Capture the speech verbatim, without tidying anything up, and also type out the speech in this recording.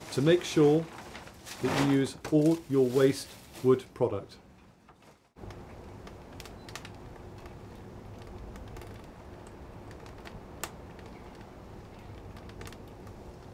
to make sure that you use all your waste wood product.